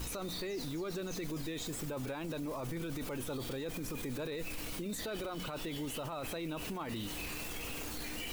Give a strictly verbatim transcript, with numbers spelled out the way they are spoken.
ಸಂಸ್ಥೆ ಯುವ ಜನತೆಗುದ್ದೇಶಿಸಿದ ಬ್ರ್ಯಾಂಡ್ ಅನ್ನು ಅಭಿವೃದ್ಧಿಪಡಿಸಲು ಪ್ರಯತ್ನಿಸುತ್ತಿದ್ದರೆ ಇನ್ಸ್ಟಾಗ್ರಾಂ ಖಾತೆಗೂ ಸಹ ಸೈನ್ ಅಪ್ ಮಾಡಿ.